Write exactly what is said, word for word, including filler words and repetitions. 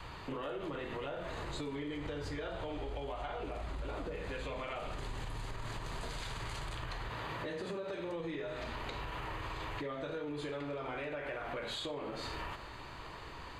manipular, subir la intensidad o, o bajarla, ¿verdad? De, de su aparato. Esto es una tecnología que va a estar revolucionando la manera que las personas